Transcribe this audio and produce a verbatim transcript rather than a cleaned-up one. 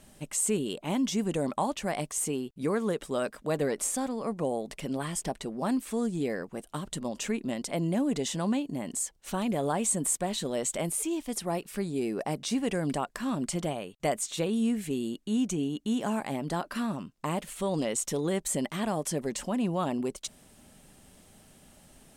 X C and Juvederm Ultra X C, your lip look, whether it's subtle or bold, can last up to one full year with optimal treatment and no additional maintenance. Find a licensed specialist and see if it's right for you at Juvederm dot com today. That's J U V E D E R M dot com. Add fullness to lips in adults over twenty-one with